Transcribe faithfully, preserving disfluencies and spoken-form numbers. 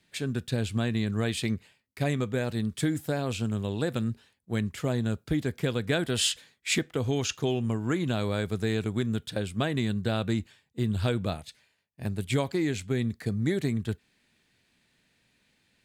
to Tasmanian racing came about in two thousand eleven when trainer Peter Kelagotis shipped a horse called Merino over there to win the Tasmanian Derby in Hobart. And the jockey has been commuting to